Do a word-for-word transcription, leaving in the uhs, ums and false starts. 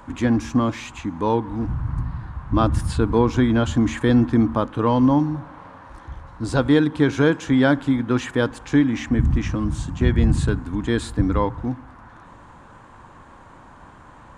wdzięczności Bogu, Matce Bożej i naszym świętym patronom za wielkie rzeczy, jakich doświadczyliśmy w tysiąc dziewięćset dwudziestym roku,